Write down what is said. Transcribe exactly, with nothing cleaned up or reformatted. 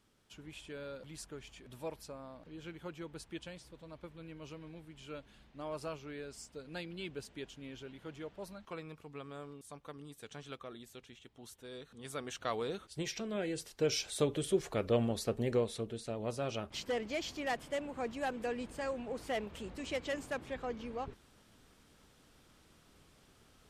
Oczywiście bliskość dworca, jeżeli chodzi o bezpieczeństwo, to na pewno nie możemy mówić, że na Łazarzu jest najmniej bezpiecznie, jeżeli chodzi o Poznań. Kolejnym problemem są kamienice. Część lokali jest oczywiście pustych, niezamieszkałych. Zniszczona jest też sołtysówka, dom ostatniego sołtysa Łazarza. czterdzieści lat temu chodziłam do liceum ósemki. Tu się często przechodziło.